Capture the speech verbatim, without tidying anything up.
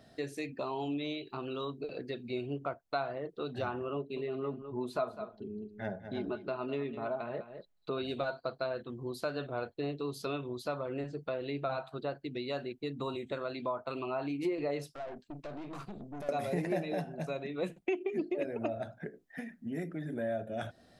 जैसे गांव में हम लोग जब गेहूं कटता है तो हाँ जानवरों के लिए हम लोग भूसा भरते हैं हाँ कि हाँ मतलब हमने भी भरा है। तो ये बात पता है। तो भूसा जब भरते हैं तो उस समय भूसा भरने से पहले ही बात हो जाती है, भैया देखिए दो लीटर वाली बोतल मंगा लीजिएगा स्प्राइट की, तभी भूसा तभी भरेंगे, नहीं तो भूसा नहीं भरेंगे। अरे वाह, ये कुछ नया था।